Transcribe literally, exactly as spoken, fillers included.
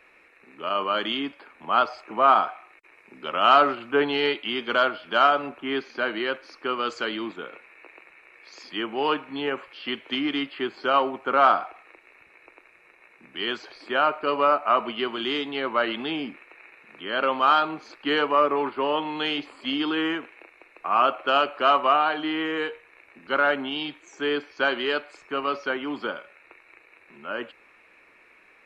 Говорит Москва. Граждане и гражданки Советского Союза, сегодня в четыре часа утра, без всякого объявления войны, германские вооруженные силы атаковали границы Советского Союза.